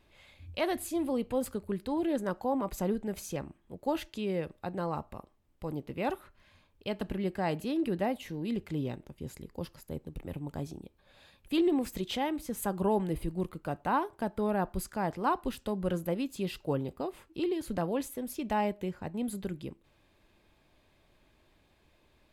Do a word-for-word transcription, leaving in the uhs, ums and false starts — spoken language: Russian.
Этот символ японской культуры знаком абсолютно всем. У кошки одна лапа поднята вверх, это привлекает деньги, удачу или клиентов, если кошка стоит, например, в магазине. В фильме мы встречаемся с огромной фигуркой кота, которая опускает лапу, чтобы раздавить ей школьников, или с удовольствием съедает их одним за другим.